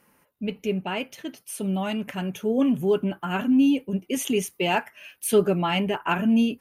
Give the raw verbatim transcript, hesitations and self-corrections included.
Mit dem Beitritt zum neuen Kanton wurden Arni und Islisberg zur Gemeinde Arni